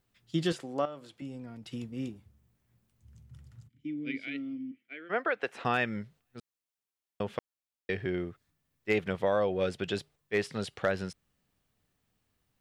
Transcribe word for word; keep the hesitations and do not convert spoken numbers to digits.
He just loves being on T V. He was. Like, I, um, I remember at the time, who Dave Navarro was, but just based on his presence,